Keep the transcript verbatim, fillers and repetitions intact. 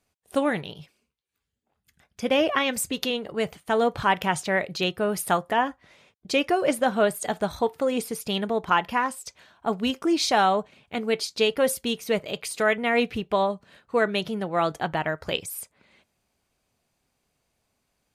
thorny. Today, I am speaking with fellow podcaster Jaco Selka. Jaco is the host of the Hopefully Sustainable podcast, a weekly show in which Jaco speaks with extraordinary people who are making the world a better place.